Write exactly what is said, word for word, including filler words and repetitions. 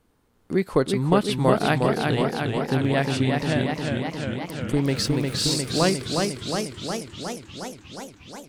records much more accurately than we actually intend. If we make some slight, light, light, light, light, light, light, light.